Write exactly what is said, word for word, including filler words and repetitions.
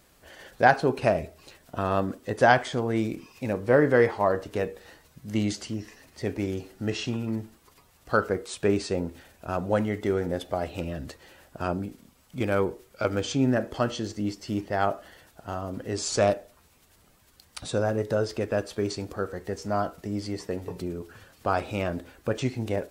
That's okay. Um, it's actually, you know, very, very hard to get these teeth to be machine perfect spacing um, when you're doing this by hand. Um, you know, a machine that punches these teeth out um, is set so that it does get that spacing perfect. It's not the easiest thing to do by hand, but you can get